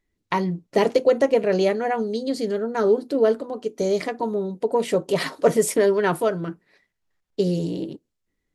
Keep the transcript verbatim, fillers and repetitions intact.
al darte cuenta que en realidad no era un niño, sino era un adulto, igual como que te deja como un poco choqueado, por decirlo de alguna forma. Eh,